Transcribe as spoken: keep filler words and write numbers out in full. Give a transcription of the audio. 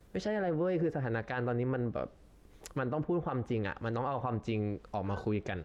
ไม่ใช่อะไรเว้ยคือสถานการณ์ตอนนี้มันแบบมันต้องพูดความจริงอ่ะมันต้องเอาความจริงออกมาคุยกัน